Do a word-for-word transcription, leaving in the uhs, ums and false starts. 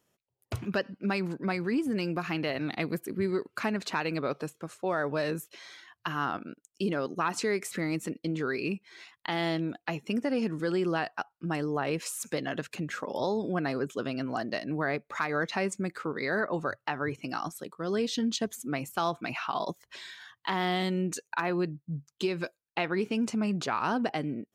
but my my reasoning behind it, and I was we were kind of chatting about this before, was, um, you know, last year I experienced an injury, and I think that I had really let my life spin out of control when I was living in London, where I prioritized my career over everything else, like relationships, myself, my health. And I would give everything to my job and